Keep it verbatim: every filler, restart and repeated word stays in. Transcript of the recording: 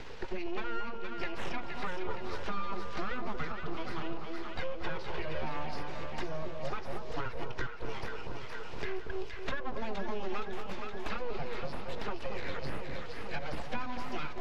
Probably within the next ten years, twenty years,